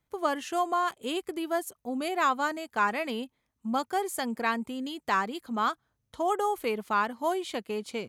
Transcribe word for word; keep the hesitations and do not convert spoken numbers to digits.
વર્ષોમાં એક દિવસ ઉમેરાવાને કારણે મકર સંક્રાંતિની તારીખમાં થોડો ફેરફાર હોઈ શકે છે.